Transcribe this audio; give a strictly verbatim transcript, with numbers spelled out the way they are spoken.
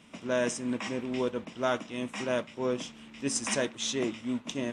Blast in the middle of the block in Flatbush. This is type of shit you can't